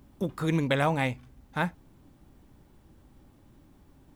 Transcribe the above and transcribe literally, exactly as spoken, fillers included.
กูคืนมึงไปแล้วไงฮะ